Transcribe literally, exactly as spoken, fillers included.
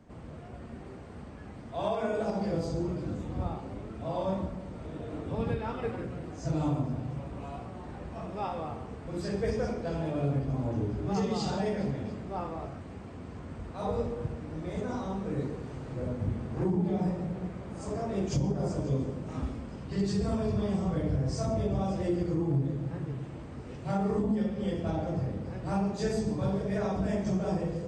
और अल्लाह के रसूल की और सलामत मुझसे बेहतर जानने वाला बैठा मौजूद, मुझे इशारे करने। अब मेरा आमरे रूह क्या है? फकत एक छोटा सा जो ये जितना मजमा यहाँ बैठा है सबके पास एक एक रूह है। हर रूह की अपनी एक ताकत है, हर जिस्म बल्कि मेरा अपना एक जुमला है